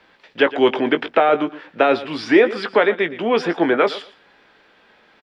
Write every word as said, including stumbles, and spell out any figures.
De acordo com o deputado, das duzentas e quarenta e duas recomendações,